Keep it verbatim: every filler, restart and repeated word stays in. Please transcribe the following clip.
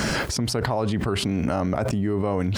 some psychology person um, at the U of O, and